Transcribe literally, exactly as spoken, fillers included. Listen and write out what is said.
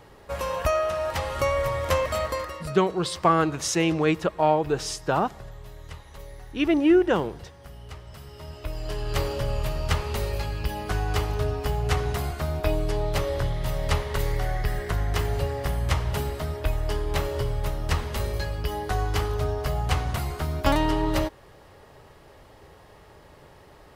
Don't respond the same way to all this stuff. Even you don't.